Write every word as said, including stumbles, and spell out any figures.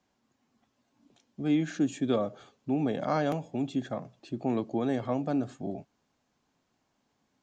位于市区的努美阿洋红机场提供了国内航班的服务。